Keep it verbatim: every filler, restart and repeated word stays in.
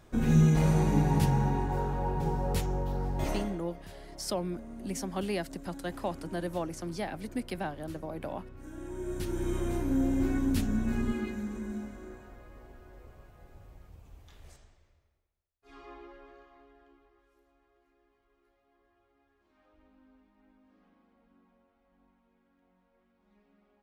Kvinnor som liksom har levt i patriarkatet när det var liksom jävligt mycket värre än det var idag.